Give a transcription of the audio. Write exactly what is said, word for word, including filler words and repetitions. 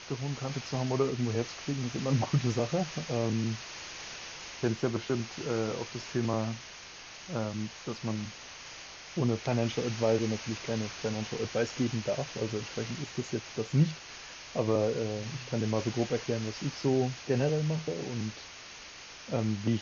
der hohen Kante zu haben oder irgendwo herzukriegen, ist immer eine gute Sache. Ähm, kennst ja bestimmt äh, auch das Thema, ähm, dass man ohne Financial Advisor natürlich keine Financial Advice geben darf. Also entsprechend ist das jetzt das nicht. Aber äh, ich kann dir mal so grob erklären, was ich so generell mache und ähm, wie ich